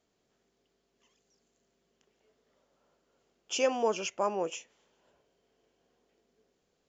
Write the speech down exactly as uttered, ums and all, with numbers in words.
чем можешь помочь